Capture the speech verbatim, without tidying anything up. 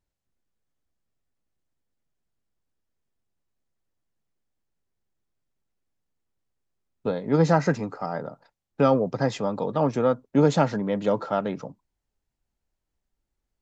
对，约克夏是挺可爱的，虽然我不太喜欢狗，但我觉得约克夏是里面比较可爱的一种。